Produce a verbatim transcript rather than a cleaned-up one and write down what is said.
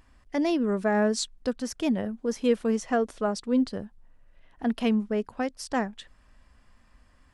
A neighbour of ours, Doctor Skinner, was here for his health last winter, and came away quite stout.